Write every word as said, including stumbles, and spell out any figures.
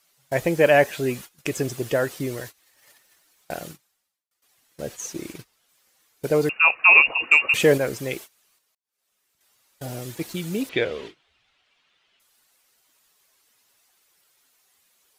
I think that actually gets into the dark humor. Um, let's see. But that was a sharing that was Nate. Um, Vicky Miko.